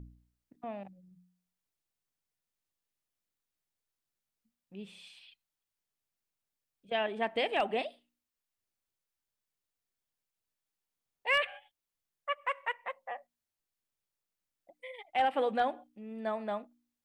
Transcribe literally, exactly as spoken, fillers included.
Oh, vixe. Já, já teve alguém? Ela falou não, não, não.